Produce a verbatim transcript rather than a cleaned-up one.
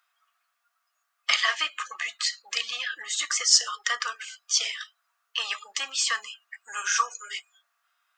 Elle avait pour but d'élire le successeur d'Adolphe Thiers, ayant démissionné le jour même.